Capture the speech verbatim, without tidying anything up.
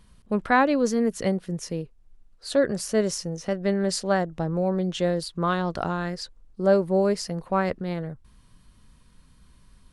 When Prouty was in its infancy, certain citizens had been misled by Mormon Joe's mild eyes, low voice, and quiet manner.